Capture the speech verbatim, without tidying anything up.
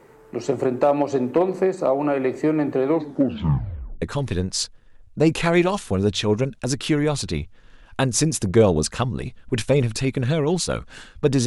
Nos enfrentamos entonces a una elección entre dos cosas. Their confidence, they carried off one of the children as a curiosity, and since the girl was comely, would fain have taken her also, but